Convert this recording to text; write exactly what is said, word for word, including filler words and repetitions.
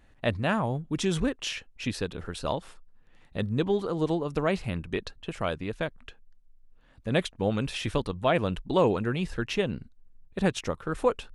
"And now, which is which?" she said to herself, and nibbled a little of the right-hand bit to try the effect. The next moment she felt a violent blow underneath her chin. It had struck her foot.